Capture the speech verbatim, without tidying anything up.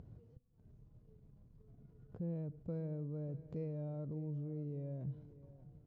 кпвт оружие